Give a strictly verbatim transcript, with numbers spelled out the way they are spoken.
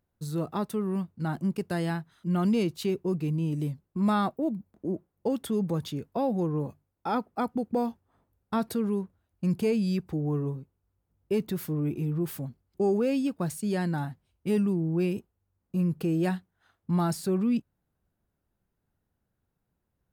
zụ atụrụ na nkịta ya nọ na-eche oge niile. Ma otu ụbọchị ọ hụrụ akpụkpọ atụrụ nke yipụworo etufuru erufu. O wee yikwasị ya na elu uwe nke ya ma soro